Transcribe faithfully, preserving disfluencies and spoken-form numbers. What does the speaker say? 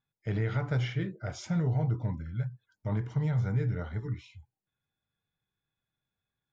Elle est rattachée à Saint-Laurent-de-Condel dans les premières années de la Révolution.